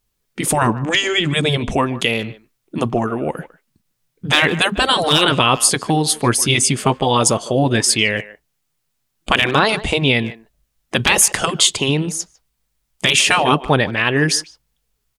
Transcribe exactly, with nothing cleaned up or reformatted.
before a really, really important game in the border war. There there have been a lot of obstacles for C S U football as a whole this year, but in my opinion, the best coached teams, they show up when it matters,